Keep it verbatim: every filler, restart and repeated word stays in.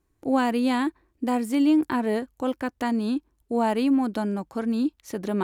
अवारीआ दार्जिलिं आरो कलकातानि अवारी मदन नखरनि सोद्रोमा।